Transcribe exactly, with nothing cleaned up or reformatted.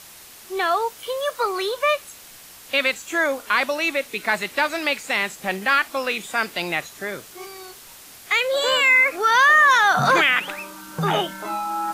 No, can you believe it? If it's true, I believe it because it doesn't make sense to not believe something that's true. I'm here! Whoa!